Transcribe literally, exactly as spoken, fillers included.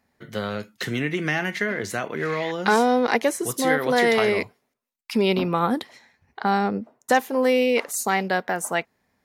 the community manager? Is that what your role is? Um, I guess it's what's more your, what's like your title? Community mod. Um, definitely signed up as like